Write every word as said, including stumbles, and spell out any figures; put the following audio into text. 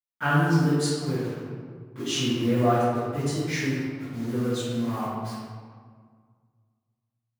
Anne's lips quivered, but she realized the bitter truth of Marilla's remarks.